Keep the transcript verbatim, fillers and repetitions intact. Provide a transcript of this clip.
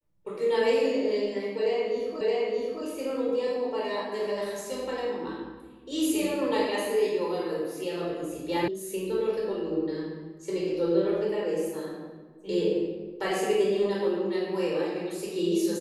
Porque una vez en, en la escuela de mi hijo, de mi hijo hicieron un día como para de relajación para las mamás. Sí. Hicieron una clase de yoga reducida para principiantes, sin dolor de columna, se me quitó el dolor de cabeza. Sí. Eh, parece que tenía una columna nueva, yo no sé qué hizo